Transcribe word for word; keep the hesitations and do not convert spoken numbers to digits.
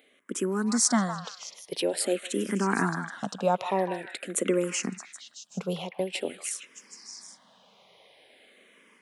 but you will understand that your safety and our own had to be our paramount consideration, and we had no choice.